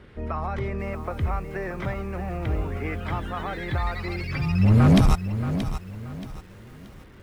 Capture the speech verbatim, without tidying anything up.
तारे ने पसंद मैनू हेठा सहारे ला दे।